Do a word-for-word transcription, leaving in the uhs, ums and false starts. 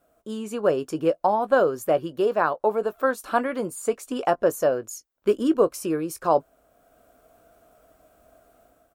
easy way to get all those that he gave out over the first one hundred sixty episodes. The ebook series called